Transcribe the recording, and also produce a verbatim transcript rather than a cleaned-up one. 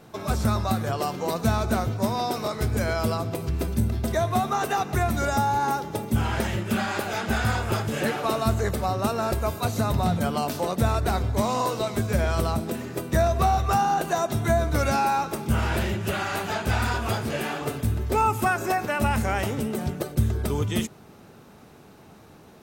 Vou chamar dela bordada com o nome dela, que eu vou mandar pendurar na entrada da favela. Sem falar, sem falar, lá tá pra chamar dela bordada com o nome dela, que eu vou mandar pendurar na entrada da favela. Vou fazer dela rainha do disco.